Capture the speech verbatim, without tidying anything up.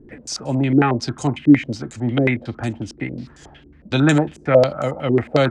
limits on the amount of contributions that can be made to a pension scheme. The limits are, are, are referred